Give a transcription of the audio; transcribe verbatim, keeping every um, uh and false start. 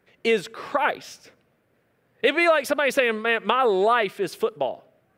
is Christ. It'd be like somebody saying, man, my life is football.